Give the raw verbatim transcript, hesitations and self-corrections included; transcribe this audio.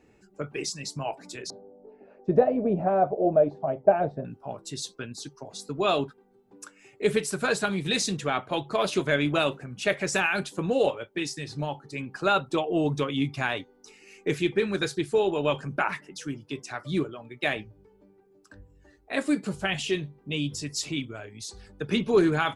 for business marketers. Today we have almost five thousand participants across the world. If it's the first time you've listened to our podcast, you're very welcome. Check us out for more at business marketing club dot org dot U K. If you've been with us before, well, welcome back. It's really good to have you along again. Every profession needs its heroes, the people who have